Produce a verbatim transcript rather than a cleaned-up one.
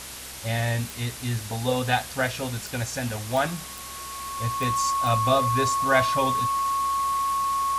and it is below that threshold, it's going to send a one. If it's above this threshold, it's